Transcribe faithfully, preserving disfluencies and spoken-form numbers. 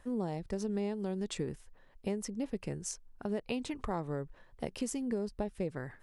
in life does a man learn the truth and significance of that ancient proverb that kissing goes by favor.